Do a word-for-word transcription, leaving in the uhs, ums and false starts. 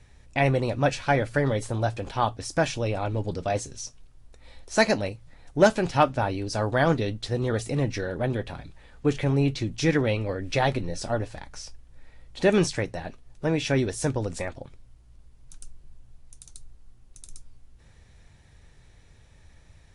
animating at much higher frame rates than left and top, especially on mobile devices. Secondly, left and top values are rounded to the nearest integer at render time, which can lead to jittering or jaggedness artifacts. To demonstrate that, let me show you a simple example.